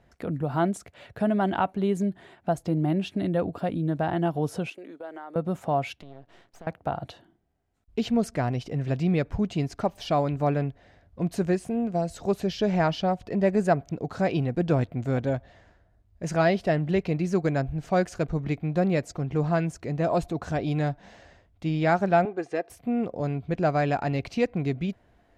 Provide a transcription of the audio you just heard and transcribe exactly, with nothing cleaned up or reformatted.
und Luhansk könne man ablesen, was den Menschen in der Ukraine bei einer russischen Übernahme bevorstehe, sagt Barth. Ich muss gar nicht in Wladimir Putins Kopf schauen wollen, um zu wissen, was russische Herrschaft in der gesamten Ukraine bedeuten würde. Es reicht ein Blick in die sogenannten Volksrepubliken Donezk und Luhansk in der Ostukraine. Die jahrelang besetzten und mittlerweile annektierten Gebiete